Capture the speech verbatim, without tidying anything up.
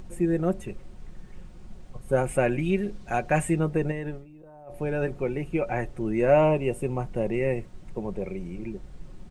así de noche. O sea, salir a casi no tener vida fuera del colegio, a estudiar y hacer más tareas es como terrible.